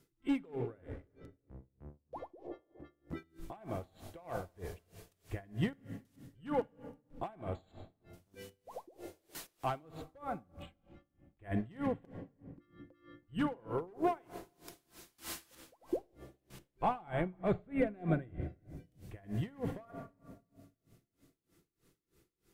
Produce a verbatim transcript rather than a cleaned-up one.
Eagle Ray. I'm a starfish. Can you? You. I'm a. I'm a sponge. Can you? You're right. I'm a sea anemone. Can you find?